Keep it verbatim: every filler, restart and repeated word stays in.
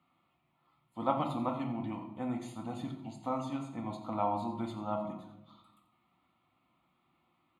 Fue la persona que murió en extrañas circunstancias en los calabozos de Sudáfrica.